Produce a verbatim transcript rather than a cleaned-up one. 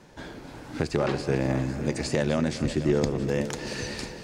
Festivales de, de Castilla y León es un sitio donde